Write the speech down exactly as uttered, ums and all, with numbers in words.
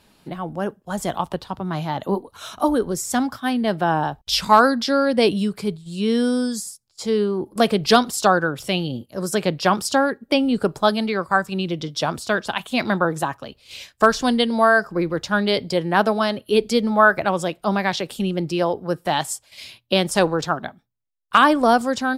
Now, what was it off the top of my head? Oh, oh, it was some kind of a charger that you could use to, like a jump starter thingy. It was like a jump start thing you could plug into your car if you needed to jump start. So I can't remember exactly. First one didn't work. We returned it, did another one. It didn't work. And I was like, oh my gosh, I can't even deal with this. And so returned them. I love return